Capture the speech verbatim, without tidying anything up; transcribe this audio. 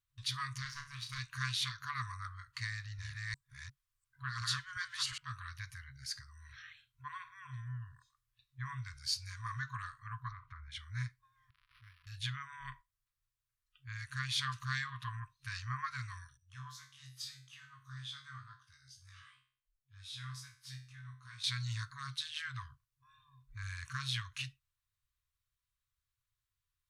一番大切にしたい会社から学ぶ経営理念で、これがチームメント出版から出てるんですけども、この本を読んでですね、まあ目から鱗だったんでしょうね。自分も、えー、会社を変えようと思って、今までの業績追求の会社ではなくてですね、えー、幸せ追求の会社にひゃくはちじゅうど、えー、舵を切って、